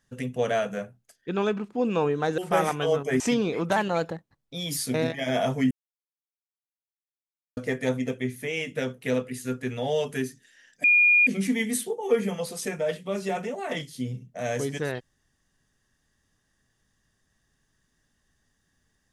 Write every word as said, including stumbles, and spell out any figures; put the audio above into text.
temporada. Eu não lembro por nome, mas eu O das falar mais ou menos. notas, que, Sim, o da que- nota. isso, que É, tem a, a Ruivinha quer ter a vida perfeita, porque ela precisa ter notas. A gente vive isso hoje, é uma sociedade baseada em like. As pois pessoas é.